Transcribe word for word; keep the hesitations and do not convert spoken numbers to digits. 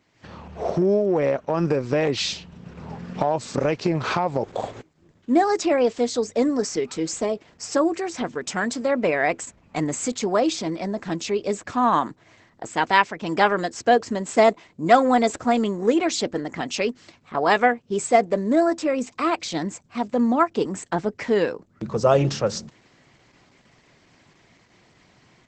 who were on the verge of wreaking havoc. Military officials in Lesotho say soldiers have returned to their barracks and the situation in the country is calm. A South African government spokesman said no one is claiming leadership in the country. However, he said the military's actions have the markings of a coup. Because our interest